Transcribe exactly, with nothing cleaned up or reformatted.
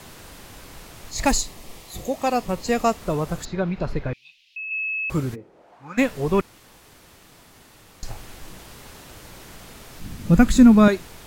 しかし、そこから立ち上がった私が見た世界は、フルで胸躍りました。私の場合、